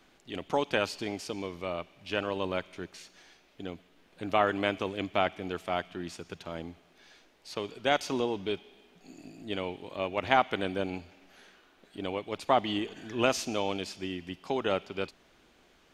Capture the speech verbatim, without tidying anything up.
you know, protesting some of uh, General Electric's, you know, environmental impact in their factories at the time. So that's a little bit, you know, uh, what happened. And then, you know, what, what's probably less known is the, the coda to that